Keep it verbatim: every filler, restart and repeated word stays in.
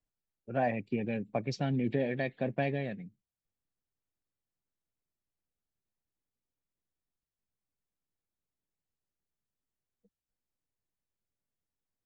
राय है कि अगर पाकिस्तान न्यूक्लियर अटैक कर पाएगा या नहीं?